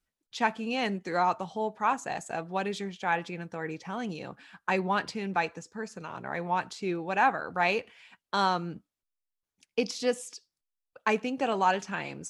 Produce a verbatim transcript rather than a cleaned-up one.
checking in throughout the whole process of what is your strategy and authority telling you? I want to invite this person on, or I want to whatever, right? Um, it's just, I think that a lot of times